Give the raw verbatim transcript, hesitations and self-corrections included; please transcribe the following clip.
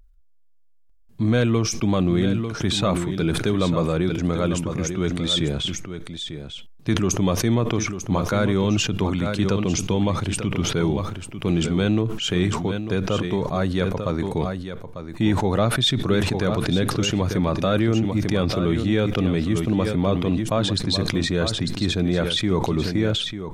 Μέλος του Μανουήλ Μέλος Χρυσάφου, του τελευταίου λαμπαδαρίου της Μεγάλης του Χριστού Εκκλησίας. Τίτλος του μαθήματος: Μακάρι όνσε το γλυκύτατον στόμα Χριστού του Θεού, τονισμένο σε ήχο τέταρτο Άγια Παπαδικό. Η ηχογράφηση προέρχεται από την έκδοση Μαθηματάριων ή τη Ανθολογία των Μεγίστων Μαθημάτων πάσης της Εκκλησιαστικής Ενιαυσίου Ακολουθίας,